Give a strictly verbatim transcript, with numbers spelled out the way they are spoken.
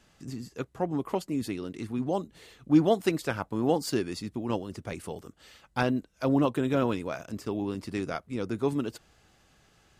a problem across New Zealand is we want we want things to happen, we want services, but we're not willing to pay for them, and and we're not going to go anywhere until we're willing to do that. You know, the government.